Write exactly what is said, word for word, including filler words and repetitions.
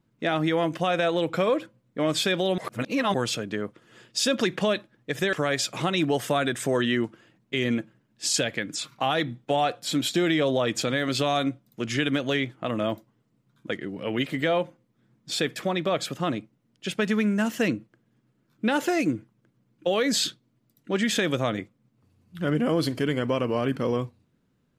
Yeah, you want to apply that little code? You want to save a little more? You know, of course I do. Simply put, if there's a price, Honey will find it for you in seconds. I bought some studio lights on Amazon, legitimately, I don't know, like a week ago. Saved twenty bucks with Honey, just by doing nothing. Nothing! Boys, what'd you save with Honey? I mean, I wasn't kidding. I bought a body pillow.